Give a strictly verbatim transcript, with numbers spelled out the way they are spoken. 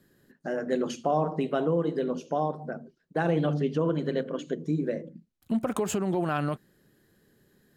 eh, dello sport, i valori dello sport, dare ai nostri giovani delle prospettive. Un percorso lungo un anno.